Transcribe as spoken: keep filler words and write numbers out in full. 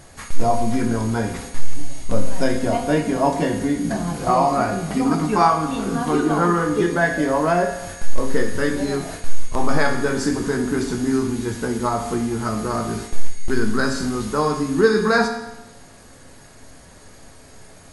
Y'all forgive me on name. But thank y'all. Thank you. Okay, we, all right. Keep looking forward for you to hurry and get back here, all right? Okay, thank you. On behalf of W C McClendon Christian Mules, we just thank God for you, how God is really blessing us. Those He really blessed